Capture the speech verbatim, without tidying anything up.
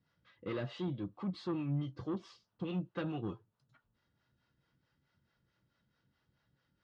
Et la fille de Koutsomitros tombent amoureux.